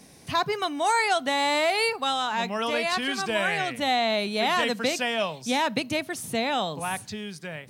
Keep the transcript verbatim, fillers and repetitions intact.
Happy Memorial Day. Well, Memorial Day, day after Tuesday. Memorial Day. Yeah, big day the for big sales. Yeah, big day for sales. Black Tuesday.